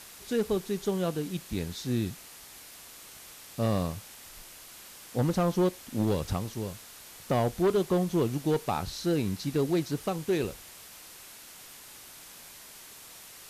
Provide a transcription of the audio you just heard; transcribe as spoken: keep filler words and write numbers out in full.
最后最重要的一点是，呃，我们常说，我常说，导播的工作如果把摄影机的位置放对了，